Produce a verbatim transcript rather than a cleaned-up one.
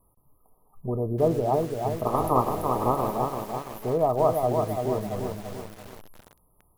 Gure bidaideak entramando zehago azaldu dituen moduan.